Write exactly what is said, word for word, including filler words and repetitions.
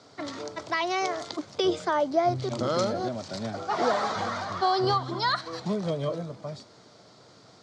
Matanya putih saja itu. Putih saja matanya. Iya. Nyonyoknya? Oh, nyonyoknya lepas.